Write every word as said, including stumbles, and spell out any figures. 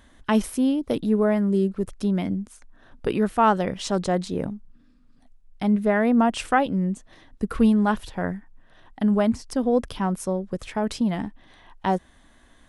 I see that you are in league with demons, but your father shall judge you." And very much frightened, the queen left her, and went to hold counsel with Troutina as